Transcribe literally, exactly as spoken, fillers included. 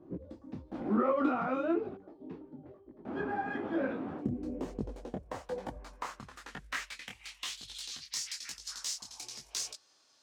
Rhode Island? Connecticut!